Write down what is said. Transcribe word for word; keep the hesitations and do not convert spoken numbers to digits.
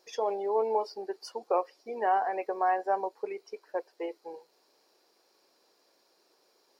Die Europäische Union muss in Bezug auf China eine gemeinsame Politik vertreten.